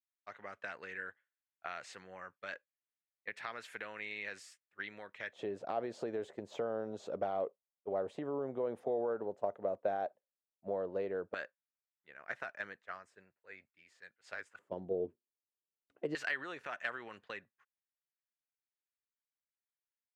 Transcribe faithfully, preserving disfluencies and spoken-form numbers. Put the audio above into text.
talk about that later uh, some more. But you know, Thomas Fidone has three more catches. Obviously, there's concerns about the wide receiver room going forward. We'll talk about that more later. But, you know, I thought Emmett Johnson played decent besides the fumble. I just, I really thought everyone played